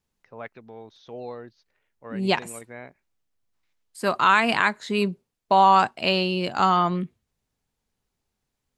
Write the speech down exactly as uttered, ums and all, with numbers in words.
collectibles, swords, or anything Yes. like that? So I actually bought a um